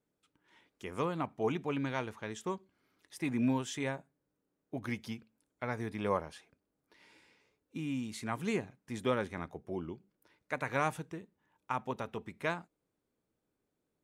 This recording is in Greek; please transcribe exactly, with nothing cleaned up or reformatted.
Και εδώ ένα πολύ πολύ μεγάλο ευχαριστώ στη δημόσια Ουγγρική ραδιοτηλεόραση. Η συναυλία της Ντόρας Γιαννακοπούλου καταγράφεται από τα τοπικά